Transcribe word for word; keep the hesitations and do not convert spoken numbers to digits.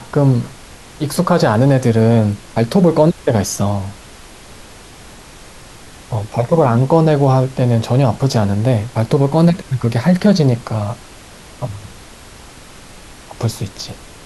가끔 익숙하지 않은 애들은 발톱을 꺼낼 때가 있어. 어, 발톱을 안 꺼내고 할 때는 전혀 아프지 않은데 발톱을 꺼낼 때는 그게 핥혀지니까 어, 아플 수 있지.